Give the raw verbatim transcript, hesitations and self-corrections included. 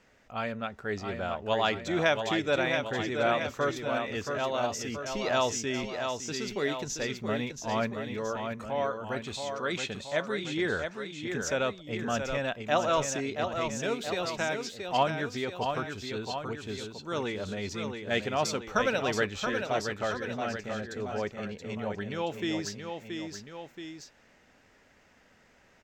I am not crazy I about. Well, crazy I do about. have well, two that I am crazy about. The first one is L L C T L C. This is where you can save money on your car registration. Every year, you can set up a Montana L L C and pay no sales tax on your vehicle purchases, which is really amazing. Now, you can also permanently register your classic cars in Montana to avoid any annual renewal fees.